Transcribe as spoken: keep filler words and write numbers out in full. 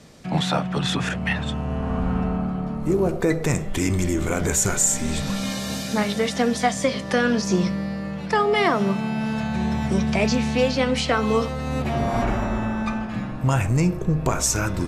responsável pelo sofrimento. Eu até tentei me livrar dessa cisma. Nós dois estamos se acertando, Zia. Então mesmo. Até de feia já me chamou. Mas nem com o passar do